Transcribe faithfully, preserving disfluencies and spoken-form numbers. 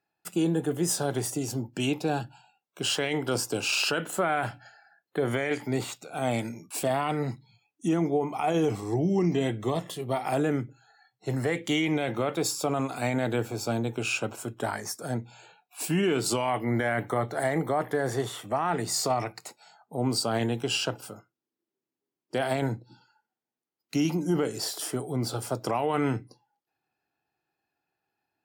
Gehende Gewissheit ist diesem Beter geschenkt, dass der Schöpfer der Welt nicht ein fern, irgendwo im All ruhender Gott, über allem hinweggehender Gott ist, sondern einer, der für seine Geschöpfe da ist. Ein fürsorgender Gott, ein Gott, der sich wahrlich sorgt um seine Geschöpfe, der ein Gegenüber ist für unser Vertrauen,